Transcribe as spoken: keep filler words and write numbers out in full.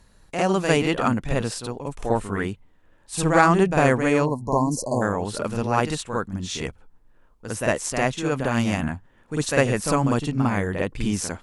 elevated on a pedestal of porphyry, surrounded by a rail of bronze arrows of the lightest workmanship, was that statue of Diana which they had so much admired at Pisa.